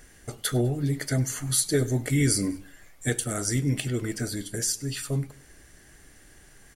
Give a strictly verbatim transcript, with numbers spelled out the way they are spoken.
Château liegt am Fuß der Vogesen, etwa sieben Kilometer südwestlich von Caen.